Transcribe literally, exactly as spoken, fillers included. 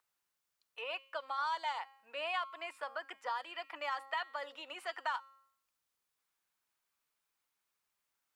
एह् कमाल ऐ, में अपने सबक जारी रखने आस्तै बलगी नहीं सकदा।